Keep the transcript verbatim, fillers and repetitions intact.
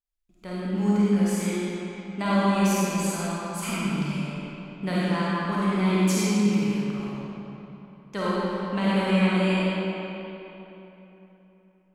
있던 모든 것을 나오미의 손에서 산 일에 너희가 오늘날 증인이 되었고 또 마리아의